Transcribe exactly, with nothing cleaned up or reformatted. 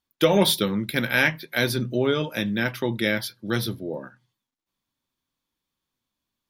Dolostone can act as an oil and natural gas reservoir.